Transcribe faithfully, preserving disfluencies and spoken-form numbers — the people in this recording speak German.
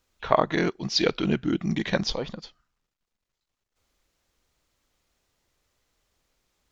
karge und sehr dünne Böden gekennzeichnet.